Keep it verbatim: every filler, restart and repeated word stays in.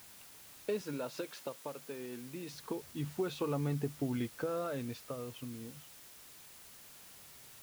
Es la sexta parte del disco y fue solamente publicada en Estados Unidos.